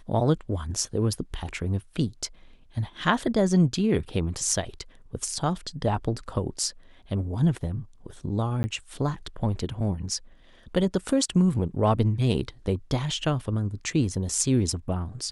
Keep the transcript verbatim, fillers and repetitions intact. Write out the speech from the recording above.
All at once there was the pattering of feet, and half a dozen deer came into sight with soft dappled coats, and one of them with large flat-pointed horns. But at the first movement Robin made, they dashed off among the trees in a series of bounds.